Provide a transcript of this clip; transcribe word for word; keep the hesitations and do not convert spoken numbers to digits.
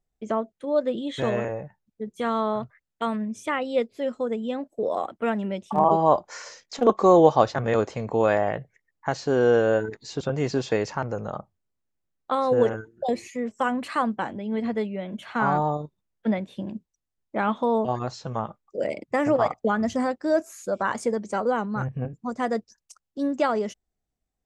比较多的一首对。是叫，嗯，夏夜最后的烟火，不知道你有没有听过？哦，这个歌我好像没有听过哎，它是是整体是谁唱的呢？哦，我听是的是翻唱版的，因为它的原唱哦。不能听。然后哦，是吗？对，但是我挺好。喜欢的是它的歌词吧，写的比较浪漫，然嗯哼。后它的音调也是